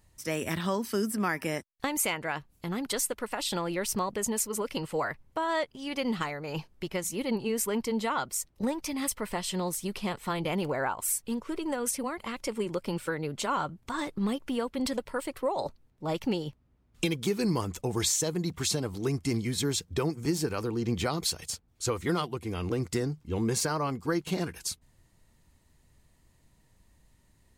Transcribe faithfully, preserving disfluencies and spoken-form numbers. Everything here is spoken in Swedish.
Today at Whole Foods Market. I'm Sandra, and I'm just the professional your small business was looking for. But you didn't hire me because you didn't use LinkedIn Jobs. LinkedIn has professionals you can't find anywhere else, including those who aren't actively looking for a new job, but might be open to the perfect role, like me. In a given month, over seventy percent of LinkedIn users don't visit other leading job sites. So if you're not looking on LinkedIn, you'll miss out on great candidates.